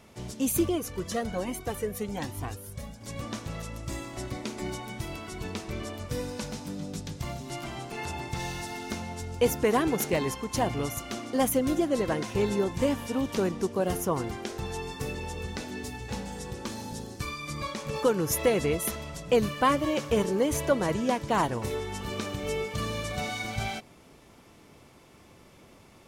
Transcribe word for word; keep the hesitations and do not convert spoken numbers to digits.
Y sigue escuchando estas enseñanzas. Esperamos que al escucharlos, la semilla del Evangelio dé fruto en tu corazón. Con ustedes, el Padre Ernesto María Caro.